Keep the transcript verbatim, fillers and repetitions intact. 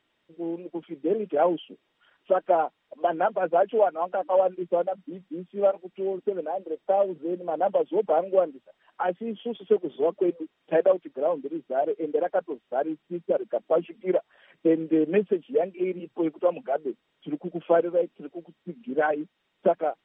kufidelity house. Saka manumbers acho vanhu vanga akawandisa na-B B C vari kuti seven hundred thousand manumbers obva angowandisa, asi isusu sekuziva kwedu taida kuti ground rizare ende rakatozarisisa rikapashukira, ende message yange iripo yekuti vaMugabe tiri kukufarirai, tiri kukutsigirai. Saka